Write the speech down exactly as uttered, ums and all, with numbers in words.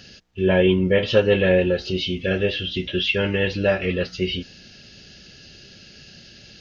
La inversa de la elasticidad de sustitución es la elasticidad.